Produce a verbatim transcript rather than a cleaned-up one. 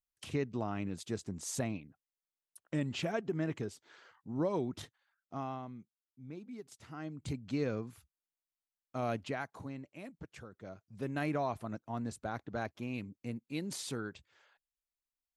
kid line is just insane. And Chad Dominicus wrote, um, maybe it's time to give uh, Jack Quinn and Peterka the night off on on this back-to-back game and insert